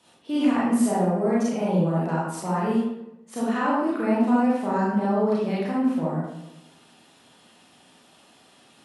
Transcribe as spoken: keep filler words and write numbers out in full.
He hadn't said a word to anyone about Spotty, so how could Grandfather Frog know what he had come for?